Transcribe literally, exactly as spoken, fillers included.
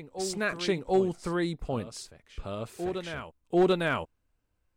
All Snatching three all points. three points. Perfection. Perfection. Order now. Order now.